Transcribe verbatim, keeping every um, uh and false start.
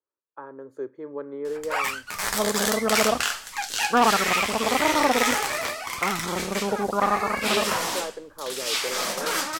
อ่านหนังสือพิมพ์วันนี้หรือยังกลายเป็นข่าวใหญ่ไปแล้ว